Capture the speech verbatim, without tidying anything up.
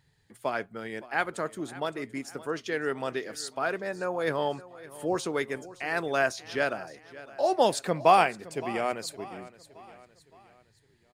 five million. Avatar two is Monday beats the first January Monday of Spider-Man No Way Home, Force Awakens, and Last Jedi. Almost combined, to be honest with you.